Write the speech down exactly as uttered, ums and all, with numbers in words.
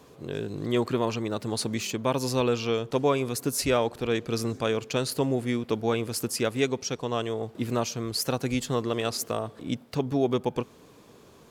Nie ukrywam, że mi na tym osobiście bardzo zależy. To była inwestycja, o której prezydent Pajor często mówił. To była inwestycja w jego przekonaniu i w naszym strategiczna dla miasta. I to byłoby po prostu